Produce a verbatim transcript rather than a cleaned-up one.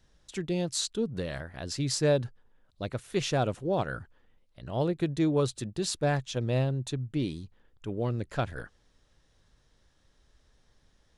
Mister Dance stood there, as he said, like a fish out of water, and all he could do was to dispatch a man to B to warn the cutter.